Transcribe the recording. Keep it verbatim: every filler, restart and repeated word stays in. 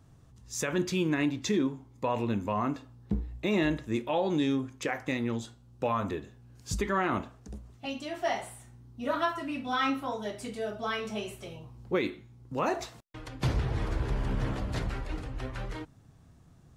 seventeen ninety-two bottled in bond, and the all-new Jack Daniel's Bonded. Stick around. Hey Doofus, you don't have to be blindfolded to do a blind tasting. Wait, what?